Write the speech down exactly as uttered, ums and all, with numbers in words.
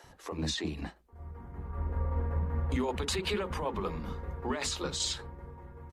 from the scene. Your particular problem, restless,